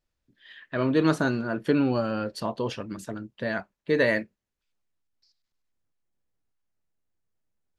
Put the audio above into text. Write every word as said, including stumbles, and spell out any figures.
هيبقى موديل مثلا ألفين وتسعتاشر مثلا بتاع كده يعني.